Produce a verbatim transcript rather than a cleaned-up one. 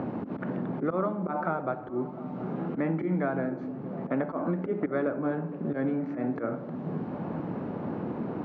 Lorong Bakar Batu, Mandarin Gardens, and the Cognitive Development Learning Centre.